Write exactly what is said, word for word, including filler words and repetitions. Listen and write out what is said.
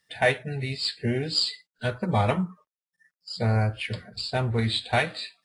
tighten these screws at the bottom so that your assembly is tight.